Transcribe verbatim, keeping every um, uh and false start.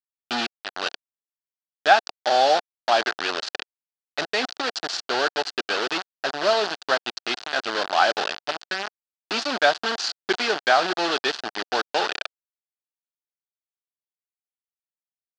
That's all private real estate. And thanks to its historical stability, as well as its reputation as a reliable income stream, these investments could be a valuable addition to your portfolio.